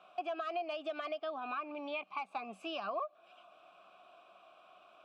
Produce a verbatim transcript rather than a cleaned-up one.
जमाने नई जमाने का हमान में नियर फैशन सी हो